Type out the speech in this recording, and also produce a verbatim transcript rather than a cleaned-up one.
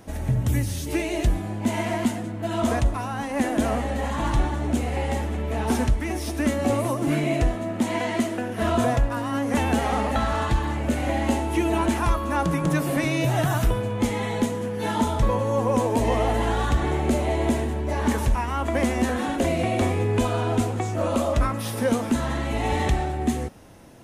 Be still and know that I am, that I am God. So be still, be still and know that I am, that I am. You don't have nothing to fear. Oh, because I've been, I'm still.